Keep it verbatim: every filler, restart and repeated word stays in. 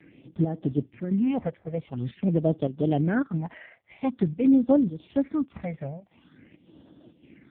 plaques de pelure retrouvées sur le champ de bataille de la Marne, cette bénévole de soixante-treize ans